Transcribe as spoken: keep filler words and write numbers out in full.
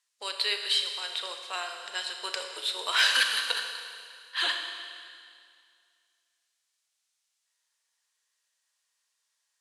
我最不喜欢做饭，但是不得不做。